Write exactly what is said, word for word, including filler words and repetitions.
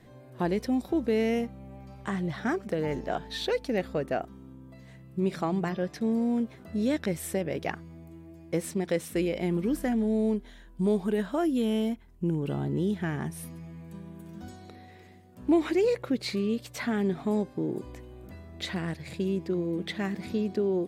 حالتون خوبه؟ الحمدلله، شکر خدا. میخوام براتون یه قصه بگم. اسم قصه امروزمون مهره های نورانی هست. مهره کوچیک تنها بود. چرخید و چرخید و